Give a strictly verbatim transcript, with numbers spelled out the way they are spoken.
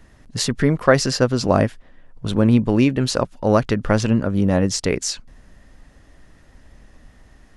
The supreme crisis of his life was when he believed himself elected President of the United States.